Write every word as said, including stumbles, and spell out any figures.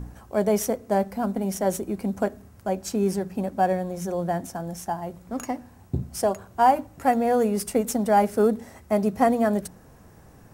Or they sit, the company says that you can put like cheese or peanut butter in these little vents on the side. Okay. So I primarily use treats and dry food, and depending on the